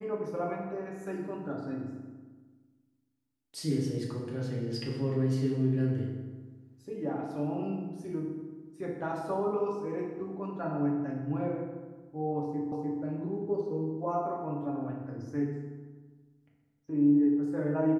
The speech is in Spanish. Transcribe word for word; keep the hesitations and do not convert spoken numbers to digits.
Sino que solamente es seis contra seis. Sí, es seis contra seis, es que Fortnite sí es muy grande. Sí, ya son, si, lo- si estás solo, eres tú contra noventa y nueve, o si, o si está en grupo, son cuatro contra noventa y seis. Sí, pues se ve la